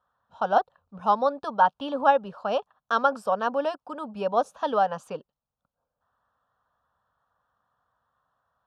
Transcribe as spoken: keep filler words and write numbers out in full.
ফলত ভ্ৰমণটো বাতিল হোৱাৰ বিষয়ে আমাক জনাবলৈ কোনো ব্যৱস্থা লোৱা নাছিল।